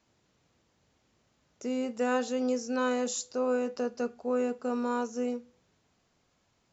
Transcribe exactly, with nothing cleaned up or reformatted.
ты даже не знаешь что это такое камазы